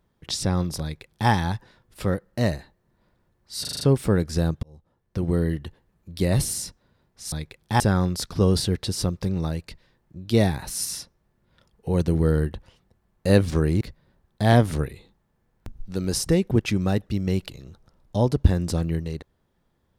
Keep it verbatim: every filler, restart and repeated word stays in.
which sounds like a for e. So, for example, the word guess like a sounds closer to something like gas, or the word every, every. The mistake which you might be making all depends on your native.